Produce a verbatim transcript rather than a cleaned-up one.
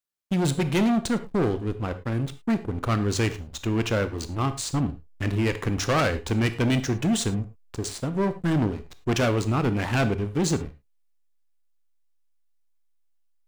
He was beginning to hold with my friends frequent conversations to which I was not summoned, and he had contrived to make them introduce him to several families which I was not in the habit of visiting.